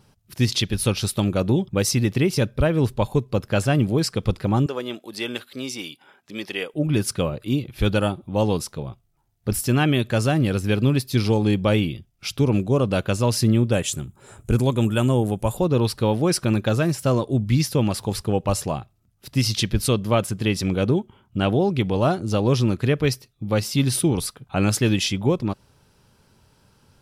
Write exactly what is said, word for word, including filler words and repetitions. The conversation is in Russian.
В тысяча пятьсот шестом году Василий третий отправил в поход под Казань войско под командованием удельных князей Дмитрия Углицкого и Федора Володского. Под стенами Казани развернулись тяжелые бои. Штурм города оказался неудачным. Предлогом для нового похода русского войска на Казань стало убийство московского посла. В тысяча пятьсот двадцать третьем году на Волге была заложена крепость Василь-Сурск, а на следующий год